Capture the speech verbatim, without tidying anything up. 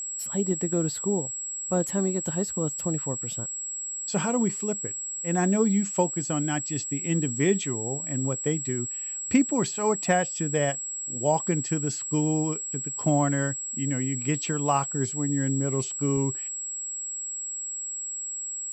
excited to go to school. By the time you get to high school, that's twenty-four percent. So how do we flip it? And I know you focus on not just the individual and what they do. People are so attached to that walking to the school at the corner. You know, you get your lockers when you're in middle school.